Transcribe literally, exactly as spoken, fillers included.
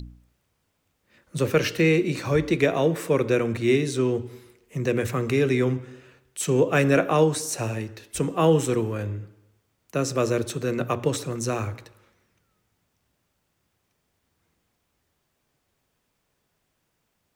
So verstehe ich heutige Aufforderung Jesu in dem Evangelium zu einer Auszeit, zum Ausruhen, das, was er zu den Aposteln sagt.